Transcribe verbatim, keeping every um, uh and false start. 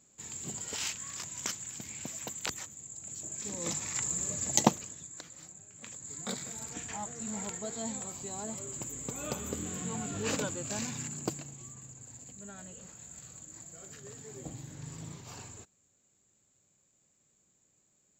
आपकी मोहब्बत है और प्यार है जो मजबूर कर देता है ना बनाने को।